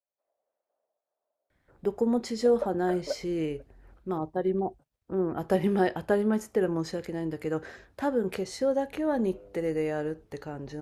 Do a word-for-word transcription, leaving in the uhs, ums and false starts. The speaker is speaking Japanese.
どこも地上波ないし、まあ当たり前、うん、当たり前、当たり前っつったら申し訳ないんだけど、多分決勝だけは日テレでやるって感じ